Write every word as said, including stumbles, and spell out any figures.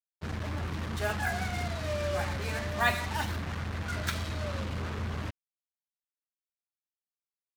Jump. Right here. Right.